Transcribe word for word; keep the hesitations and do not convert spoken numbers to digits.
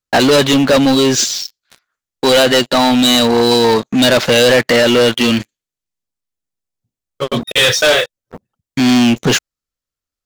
अल्लू अर्जुन का मूवीज पूरा देखता हूँ मैं, वो मेरा फेवरेट है अल्लू अर्जुन। ओके, ऐसा है। हम्म